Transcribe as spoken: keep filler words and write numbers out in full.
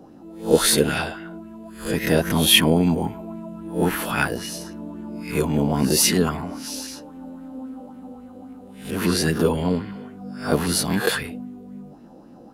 Pour cela, prêtez attention aux mots, aux phrases et aux moments de silence. Ils vous aideront à vous ancrer.